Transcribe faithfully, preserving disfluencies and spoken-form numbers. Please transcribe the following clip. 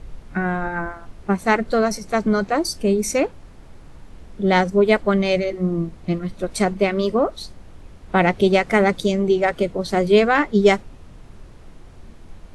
a pasar todas estas notas que hice. Las voy a poner en, en nuestro chat de amigos para que ya cada quien diga qué cosas lleva y ya